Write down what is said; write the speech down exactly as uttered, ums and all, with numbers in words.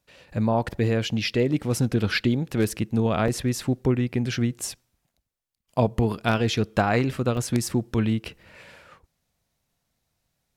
eine marktbeherrschende Stellung, was natürlich stimmt, weil es gibt nur eine Swiss Football League in der Schweiz. Aber er ist ja Teil von dieser Swiss Football League.